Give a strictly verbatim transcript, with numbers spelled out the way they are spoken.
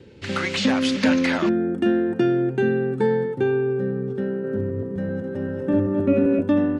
Greek shops dot com.